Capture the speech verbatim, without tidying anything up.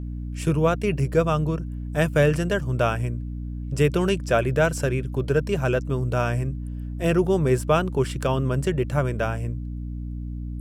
शुरूआती ढिॻ वांगुरु ऐं फहिलजंदड़ हूंदा आहिनि, जेतोणीकि जालीदार सरीर क़ुदरती हालत में हूंदा आहिनि ऐं रुॻो मेज़बान कोशिकाउनि मंझि ॾिठा वेंदा आहिनि।